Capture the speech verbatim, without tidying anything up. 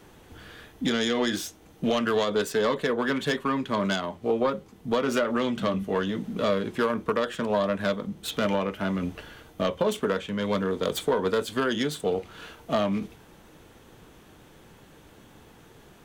you know, you always wonder why they say, okay, we're going to take room tone now. Well, what what is that room tone for? You, uh, if you're on production a lot and haven't spent a lot of time in uh, post-production, you may wonder what that's for, but that's very useful. Um,